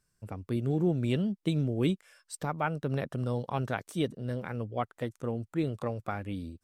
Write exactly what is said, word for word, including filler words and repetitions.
Phạm Pi Nú Rú Miến, Tinh Mũi, Star Ban Tâm Nẹ Tâm Nông On Rạ Chiết, Nâng Ăn Vọt Cách Prông Priêng Krong Paris.